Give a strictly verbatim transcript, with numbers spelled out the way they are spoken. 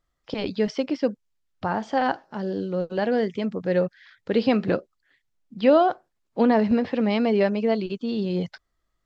Que yo sé que eso pasa a lo largo del tiempo, pero, por ejemplo, yo una vez me enfermé, me dio amigdalitis y